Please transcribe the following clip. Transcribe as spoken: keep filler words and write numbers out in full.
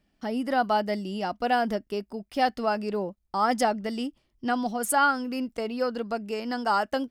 ಹೈದ್ರಾಬಾದಲ್ಲಿ ಅಪರಾಧಕ್ಕೆ ಕುಖ್ಯಾತ್ವಾಗಿರೋ ಆ ಜಾಗ್ದಲ್ಲಿ ನಮ್ ಹೊಸ ಅಂಗ್ಡಿನ್ ತೆರ್ಯೋದ್ರ್ ಬಗ್ಗೆ ನಂಗ್ ಆತಂಕ.